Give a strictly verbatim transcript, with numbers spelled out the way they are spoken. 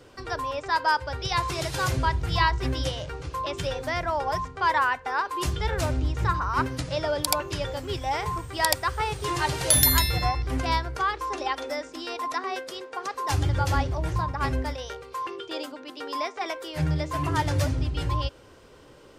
සංගමේ සභාපති අසේල සම්පත් කියා සිටියේ. එසේම රෝල්ස්, පරාටා, බිත්තර රොටි සහ එළවලු රොටියක මිල රුපියල් දහයකින් අඩු කරන අතර කෑම පාර්සලයක්ද සියයට දහයකින් පහත දමන බවයි ඔහු සඳහන් කළේ. තිරිඟු පිටි මිල සැලකිය යුතු ලෙස පහළ ගොස් තිබීම හේතු